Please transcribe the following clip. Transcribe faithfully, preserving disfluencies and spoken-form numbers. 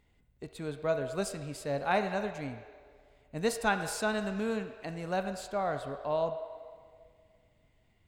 it to his brothers. "Listen," he said, "I had another dream. And this time the sun and the moon and the eleven stars were all